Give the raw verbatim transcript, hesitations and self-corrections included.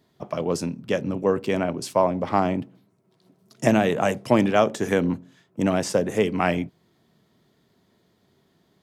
I wasn't getting the work in. I was falling behind. And I, I pointed out to him, you know, I said, hey, my